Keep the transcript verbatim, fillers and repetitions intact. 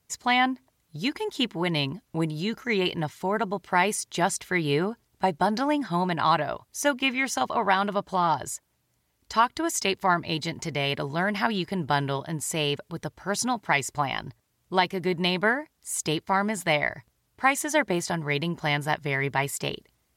plan, you can keep winning when you create an affordable price just for you by bundling home and auto. So give yourself a round of applause. Talk to a State Farm agent today to learn how you can bundle and save with a personal price plan. Like a good neighbor, State Farm is there. Prices are based on rating plans that vary by state.